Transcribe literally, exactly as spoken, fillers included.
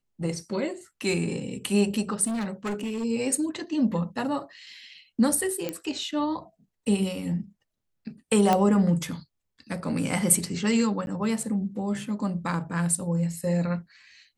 después que, que, que cocinar, porque es mucho tiempo. Tardo, no sé si es que yo eh, elaboro mucho la comida. Es decir, si yo digo, bueno, voy a hacer un pollo con papas o voy a hacer